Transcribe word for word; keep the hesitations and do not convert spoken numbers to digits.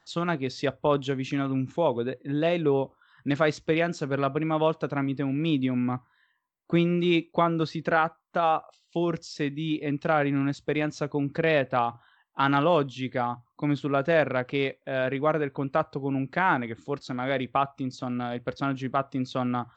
persona che si appoggia vicino ad un fuoco. De- lei lo ne fa esperienza per la prima volta tramite un medium. Quindi quando si tratta forse di entrare in un'esperienza concreta, analogica, come sulla Terra, che eh, riguarda il contatto con un cane, che forse magari Pattinson, il personaggio di Pattinson